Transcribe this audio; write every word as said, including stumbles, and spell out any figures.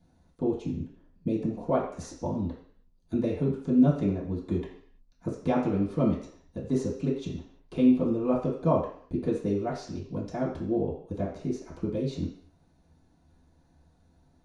Fortune made them quite despond, and they hoped for nothing that was good, as gathering from it that this affliction came from the wrath of God, because they rashly went out to war without his approbation.